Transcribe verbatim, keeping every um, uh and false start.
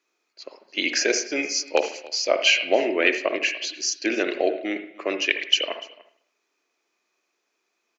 So the existence of such one-wave functions is still an open conjecture.